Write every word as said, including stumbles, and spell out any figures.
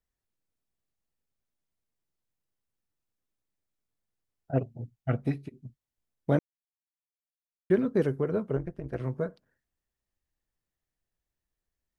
Arte- artístico. Bueno, yo lo que recuerdo, perdón que te interrumpa,